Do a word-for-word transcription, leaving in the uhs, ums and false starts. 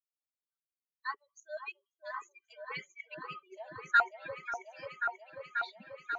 I'm observing class aggressive behavior.